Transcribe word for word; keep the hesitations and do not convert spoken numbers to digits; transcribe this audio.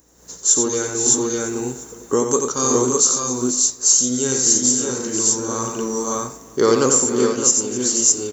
Soliano, Soliano, Robert Carr Woods, Senior Diploma. You're not familiar with these names.